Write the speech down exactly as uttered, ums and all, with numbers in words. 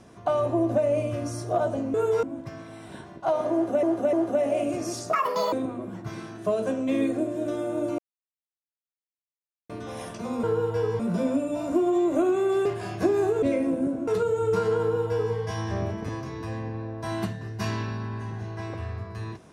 Always for the new, always for the new, for the new.